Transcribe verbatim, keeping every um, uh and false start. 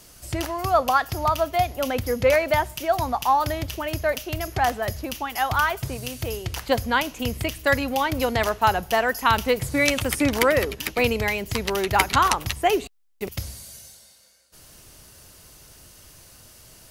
Subaru, a lot to love event. You'll make your very best deal on the all-new twenty thirteen Impreza two point oh i C V T. Just nineteen thousand six hundred thirty-one dollars. You'll never find a better time to experience a Subaru. Randy Marion Subaru dot com. Save